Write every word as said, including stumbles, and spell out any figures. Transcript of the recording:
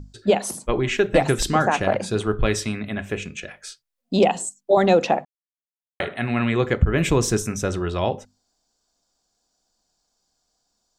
Yes. But we should think yes, of smart exactly. checks as replacing inefficient checks. Yes, or no check. Right. And when we look at provincial assistance as a result,